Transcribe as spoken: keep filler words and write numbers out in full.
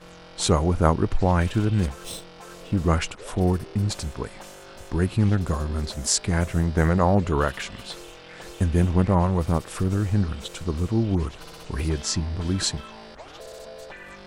So, without reply to the nymphs, he rushed forward instantly, breaking their garments and scattering them in all directions, and then went on without further hindrance to the little wood where he had seen Bellissima.